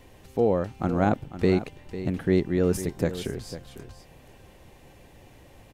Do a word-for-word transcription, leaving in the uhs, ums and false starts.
four. Unwrap, bake, and create realistic textures.